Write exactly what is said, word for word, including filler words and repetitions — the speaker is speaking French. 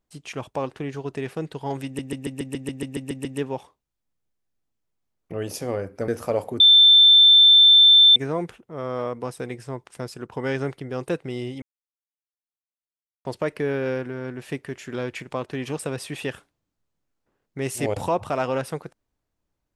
Si tu leur parles tous les jours au téléphone, tu auras envie de les de- de- de- de- de- de- de- de- de les voir. Oui, c'est vrai. T'aimes être à leur côté. Exemple, euh, bon, c'est un exemple, enfin, c'est le premier exemple qui me vient en tête, mais je pense pas que le, le fait que tu, la- tu le parles tous les jours, ça va suffire. Mais c'est Ouais. propre à la relation que